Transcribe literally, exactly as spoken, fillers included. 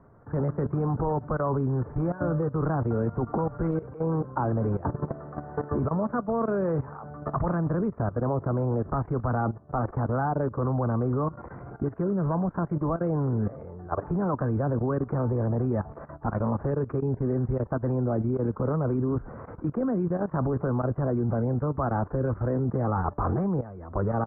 En este tiempo provincial de tu radio, de tu COPE en Almería. Y vamos a por, eh, a por la entrevista. Tenemos también espacio para, para charlar con un buen amigo. Y es que hoy nos vamos a situar en, en la vecina localidad de Huércal de Almería para conocer qué incidencia está teniendo allí el coronavirus y qué medidas ha puesto en marcha el ayuntamiento para hacer frente a la pandemia y apoyar